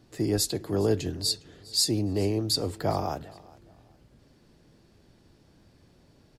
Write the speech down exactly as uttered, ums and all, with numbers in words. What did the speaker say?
Theistic religions see names of God.